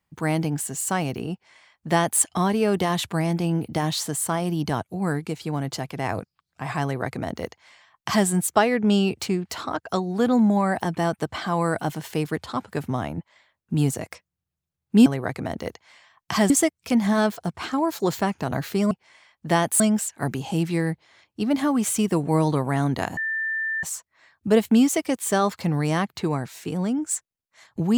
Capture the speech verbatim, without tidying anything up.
Branding Society. That's audio dash branding dash society dot org if you want to check it out. I highly recommend it. Has inspired me to talk a little more about the power of a favorite topic of mine, music. I highly recommend it. As music can have a powerful effect on our feelings, that's feelings, our behavior, even how we see the world around us. But if music itself can react to our feelings, we